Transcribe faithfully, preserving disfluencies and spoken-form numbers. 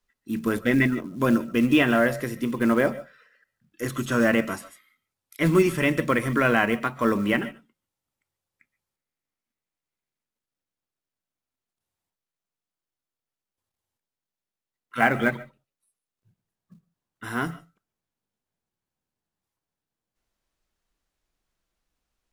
Y pues venden, bueno, vendían, la verdad es que hace tiempo que no veo, he escuchado de arepas. Es muy diferente, por ejemplo, a la arepa colombiana. Claro, claro. Ajá.